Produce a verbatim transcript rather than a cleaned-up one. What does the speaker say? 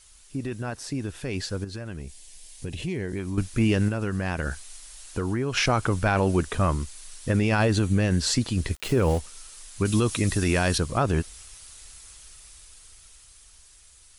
He did not see the face of his enemy. But here it would be another matter. The real shock of battle would come, and the eyes of men seeking to kill would look into the eyes of others